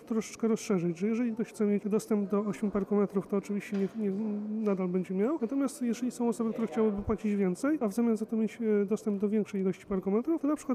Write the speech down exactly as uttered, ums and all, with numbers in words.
troszeczkę rozszerzyć, że jeżeli ktoś chce mieć dostęp do ośmiu parkometrów, to oczywiście nie, nie, nadal będzie miał. Natomiast jeżeli są osoby, które chciałyby płacić więcej, a w zamian za to mieć dostęp do większej ilości parkometrów, to na przykład